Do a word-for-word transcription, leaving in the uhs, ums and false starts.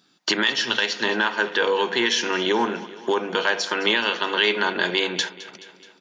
Die Menschenrechte innerhalb der Europäischen Union wurden bereits von mehreren Rednern erwähnt.